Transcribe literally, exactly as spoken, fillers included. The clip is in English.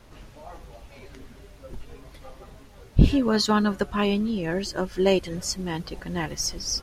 He was one of the pioneers of latent semantic analysis.